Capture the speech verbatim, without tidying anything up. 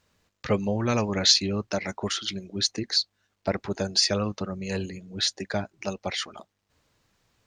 Promou l'elaboració de recursos lingüístics per potenciar l'autonomia lingüística del personal.